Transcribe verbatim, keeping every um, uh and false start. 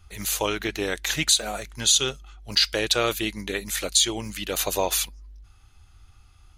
infolge der Kriegsereignisse und später wegen der Inflation wieder verworfen.